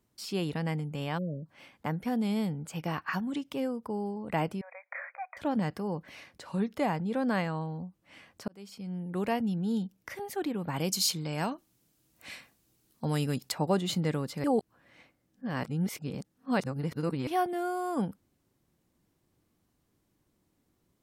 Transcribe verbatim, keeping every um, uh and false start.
시에 일어나는데요. 남편은 제가 아무리 깨우고 라디오를 크게 틀어놔도 절대 안 일어나요. 저 대신 로라님이 큰 소리로 말해주실래요? 어머, 이거 적어주신 대로 제가 아, 님스게 현웅